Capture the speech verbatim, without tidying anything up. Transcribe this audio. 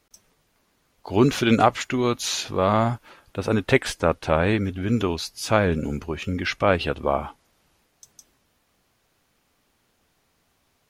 Grund für den Absturz war, dass eine Textdatei mit Windows-Zeilenumbrüchen gespeichert war.